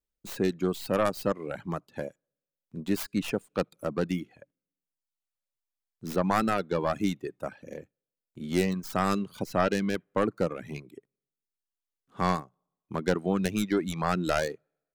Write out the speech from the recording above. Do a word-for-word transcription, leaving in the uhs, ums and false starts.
سے جو سراسر رحمت ہے، جس کی شفقت ابدی ہے۔ زمانہ گواہی دیتا ہے یہ انسان خسارے میں پڑ کر رہیں گے، ہاں مگر وہ نہیں جو ایمان لائے